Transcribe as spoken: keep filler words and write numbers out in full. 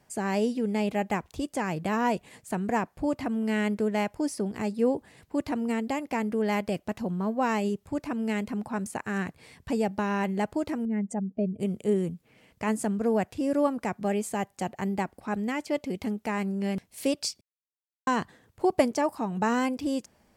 ไซส์อยู่ในระดับที่จ่ายได้สำหรับผู้ทำงานดูแลผู้สูงอายุผู้ทำงานด้านการดูแลเด็กปฐมวัยผู้ทำงานทำความสะอาดพยาบาลและผู้ทำงานจำเป็นอื่นๆการสำรวจที่ร่วมกับบริษัทจัดอันดับความน่าเชื่อถือทางการเงิน Fitch ว่าผู้เป็นเจ้าของบ้านที่